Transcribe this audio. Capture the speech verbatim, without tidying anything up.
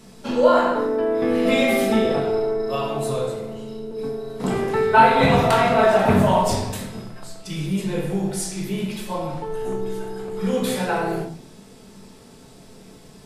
Ohr! Hilf mir! Warum sollte ich? Bleib mir noch einmal dein Wort. Die Liebe wuchs, gewiegt vom Blutverlangen.